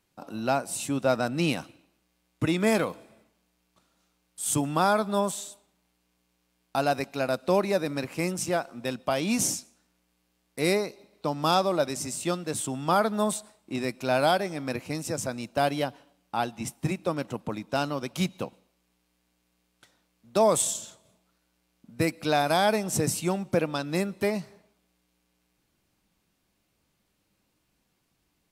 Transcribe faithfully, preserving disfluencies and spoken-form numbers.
la ciudadanía. Primero, sumarnos a la declaratoria de emergencia del país. He tomado la decisión de sumarnos y declarar en emergencia sanitaria al Distrito Metropolitano de Quito. Dos, declarar en sesión permanente